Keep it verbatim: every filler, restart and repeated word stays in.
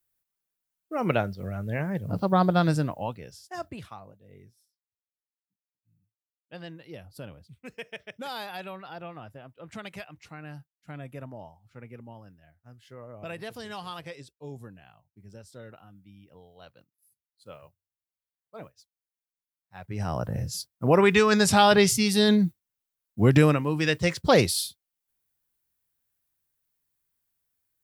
Ramadan's around there. I don't. I thought Ramadan is in August. Happy holidays. And then yeah. So, anyways, no, I, I don't. I don't know. I think I'm, I'm trying to. I'm trying to. Trying to get them all. I'm trying to get them all in there. I'm sure. But I definitely know Hanukkah is over now because that started on the eleventh. So, anyways, happy holidays. And what are we doing this holiday season? We're doing a movie that takes place